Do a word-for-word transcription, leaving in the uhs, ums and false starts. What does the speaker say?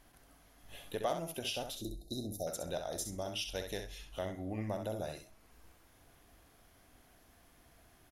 Der Bahnhof der Stadt liegt ebenfalls an der Eisenbahnstrecke Rangun–Mandalay.